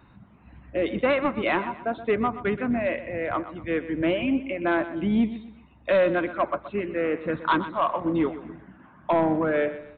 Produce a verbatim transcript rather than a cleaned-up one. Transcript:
I dag, hvor vi er her, der stemmer briterne, øh, om de vil remain eller leave, øh, når det kommer til, øh, til os andre og unionen. Og øh,